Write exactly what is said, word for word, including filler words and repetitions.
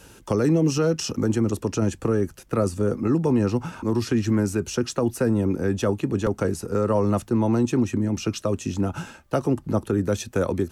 Kolejną rzecz, będziemy rozpoczynać projekt tras w Lubomierzu. Ruszyliśmy z przekształceniem działki, bo działka jest rolna w tym momencie. Musimy ją przekształcić na taką, na której da się te obiekty